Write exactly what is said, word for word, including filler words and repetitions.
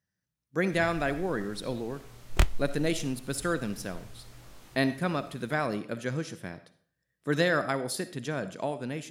Bring down thy warriors, O Lord. Let the nations bestir themselves, and come up to the valley of Jehoshaphat. For there I will sit to judge all the nations.